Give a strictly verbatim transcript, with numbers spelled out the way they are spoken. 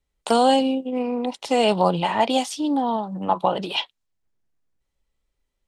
Todo el este de volar y así no, no podría.